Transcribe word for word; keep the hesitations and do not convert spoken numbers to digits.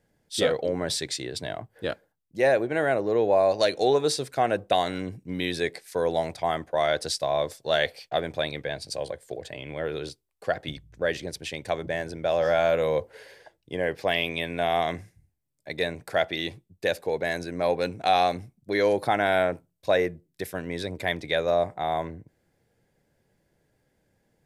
So yeah. almost six years now. Yeah. Yeah, we've been around a little while. Like, all of us have kind of done music for a long time prior to Starve. Like, I've been playing in bands since I was like fourteen, where it was crappy Rage Against the Machine cover bands in Ballarat, or, you know, playing in, um, again, crappy deathcore bands in Melbourne. Um, we all kind of played different music and came together. Um,